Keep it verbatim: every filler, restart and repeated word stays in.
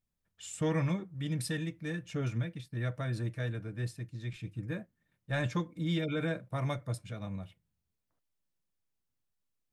sorunu bilimsellikle çözmek, işte yapay zeka ile de destekleyecek şekilde. Yani çok iyi yerlere parmak basmış adamlar.